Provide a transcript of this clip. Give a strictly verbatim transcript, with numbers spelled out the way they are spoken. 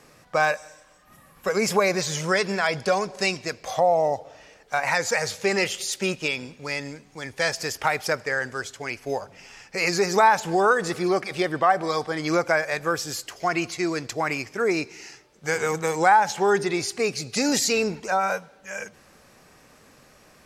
But for at least the way this is written, I don't think that Paul uh, has, has finished speaking when, when Festus pipes up there in verse twenty-four. His, his last words, if you look, if you have your Bible open and you look at, at verses twenty-two and twenty-three, the, the, the last words that he speaks do seem uh, uh,